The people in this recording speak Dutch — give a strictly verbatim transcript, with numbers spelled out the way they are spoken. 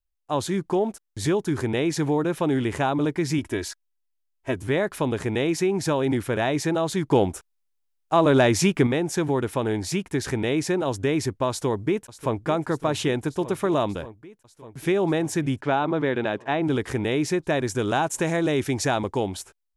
Als u komt, zult u genezen worden van uw lichamelijke ziektes. Het werk van de genezing zal in u verrijzen als u komt. Allerlei zieke mensen worden van hun ziektes genezen als deze pastoor bidt, van kankerpatiënten tot de verlamden. Veel mensen die kwamen werden uiteindelijk genezen tijdens de laatste herlevingssamenkomst.